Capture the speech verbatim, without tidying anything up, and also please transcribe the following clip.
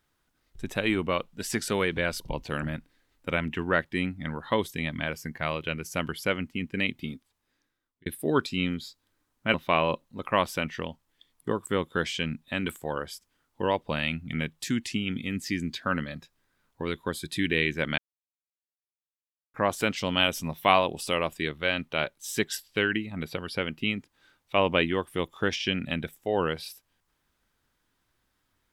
to tell you about the six oh A basketball tournament that I'm directing and we're hosting at Madison College on December seventeenth and eighteenth. We have four teams, Medal Follow, La Crosse Central, Yorkville Christian, and DeForest, who are all playing in a two-team in-season tournament over the course of two days at Madison. La Crosse Central and Madison La Follette will start off the event at six thirty on December seventeenth, followed by Yorkville Christian and DeForest